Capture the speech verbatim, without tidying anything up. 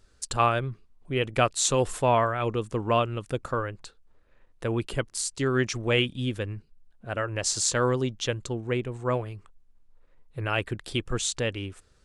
This time, we had got so far out of the run of the current that we kept steerage way even at our necessarily gentle rate of rowing, and I could keep her steady